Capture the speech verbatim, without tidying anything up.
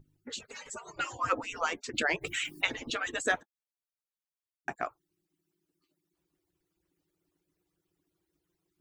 Because you guys all know what we like to drink and enjoy this episode. Echo.